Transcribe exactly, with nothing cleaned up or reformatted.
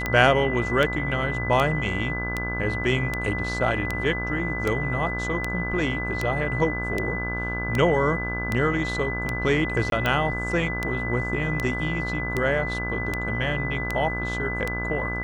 battle was recognized by me as being a decided victory, though not so complete as I had hoped for, nor nearly so complete as I now think was within the easy grasp of the commanding officer at Corinth.